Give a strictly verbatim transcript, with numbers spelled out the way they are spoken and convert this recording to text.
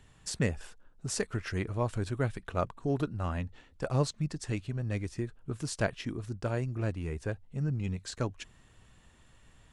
Smith, the secretary of our photographic club, called at nine to ask me to take him a negative of the statue of the dying gladiator in the Munich sculpture.